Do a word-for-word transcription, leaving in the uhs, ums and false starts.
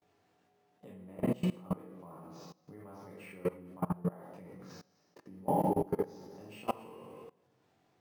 In managing public funds, we must make sure we fund the right things, to be more focused and sharper.